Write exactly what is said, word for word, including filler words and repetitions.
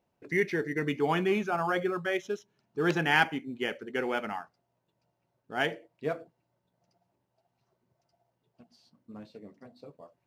the future, if you're going to be doing these on a regular basis, there is an app you can get for the GoToWebinar, right? Yep. That's a nice looking print so far.